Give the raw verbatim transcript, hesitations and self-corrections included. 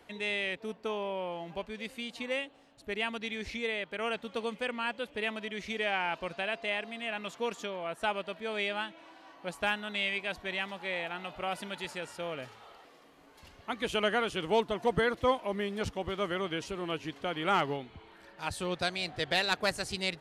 Rende tutto un po' più difficile, speriamo di riuscire, per ora è tutto confermato, speriamo di riuscire a portare a termine. L'anno scorso al sabato pioveva, quest'anno nevica, speriamo che l'anno prossimo ci sia il sole. Anche se la gara si è svolta al coperto, Omegna scopre davvero di essere una città di lago. Assolutamente, bella questa sinergia